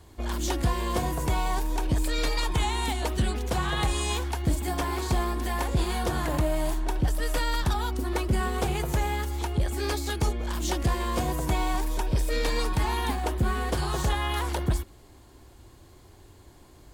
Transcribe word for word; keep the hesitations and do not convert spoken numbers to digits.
Обжигает снег, если нагреют руки твои. Ты сделаешь шаг, да и море. Если за окнами горит свет, если наши губы обжигает снег, если не нагреют твоя душа.